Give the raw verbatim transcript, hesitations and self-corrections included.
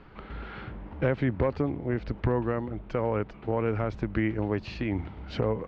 Every button we have to program and tell it what it has to be in which scene. So